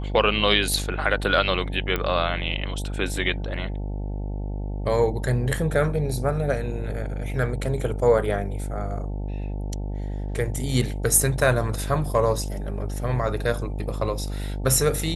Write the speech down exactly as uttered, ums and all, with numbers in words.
حوار النويز في الحاجات الانالوج دي بيبقى يعني مستفز جدا يعني. اه، وكان رخم كمان بالنسبة لنا لأن احنا ميكانيكال باور يعني، ف كان تقيل. بس انت لما تفهمه خلاص يعني، لما تفهمه بعد كده خل- بيبقى خلاص. بس بقى في